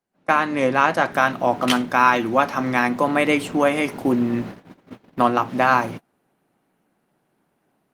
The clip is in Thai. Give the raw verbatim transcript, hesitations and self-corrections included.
การเหนื่อยล้าจากการออกกำลังกายหรือว่าทำงานก็ไม่ได้ช่วยให้คุณนอนหลับได้